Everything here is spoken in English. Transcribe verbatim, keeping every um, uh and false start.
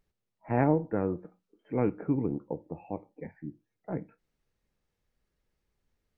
How does slow cooling of the hot gaseous state?